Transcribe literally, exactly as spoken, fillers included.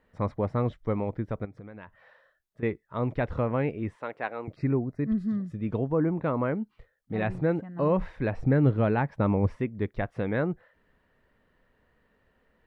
cent soixante, je pouvais monter certaines semaines à entre quatre-vingts et cent quarante kilos. Mm-hmm. C'est des gros volumes quand même. Mais la semaine off, la semaine relax dans mon cycle de quatre semaines,